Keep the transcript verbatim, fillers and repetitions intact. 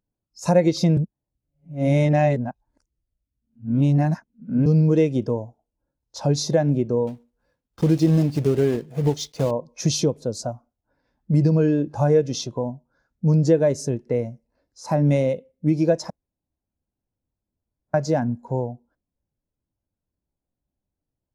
살아계신 에나의 나, 미나나 눈물의 기도, 절실한 기도, 부르짖는 기도를 회복시켜 주시옵소서. 믿음을 더하여 주시고 문제가 있을 때 삶의 위기가 찾아오지 않고